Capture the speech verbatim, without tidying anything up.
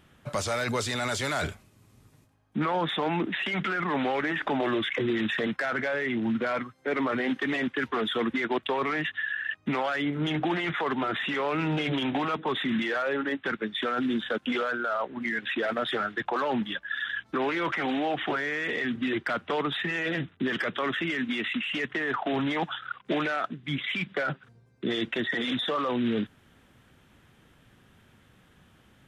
pasar algo así en la Nacional? No, son simples rumores como los que se encarga de divulgar permanentemente el profesor Diego Torres. No hay ninguna información ni ninguna posibilidad de una intervención administrativa en la Universidad Nacional de Colombia. Lo único que hubo fue el del catorce, del catorce y el diecisiete de junio una visita eh, que se hizo a la universidad.